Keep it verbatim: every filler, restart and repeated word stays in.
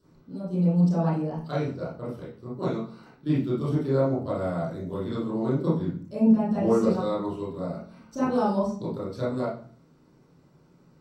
no tiene mucha variedad. Ahí está, perfecto. Bueno, listo, entonces quedamos para en cualquier otro momento que vuelvas a darnos otra, charlamos. otra charla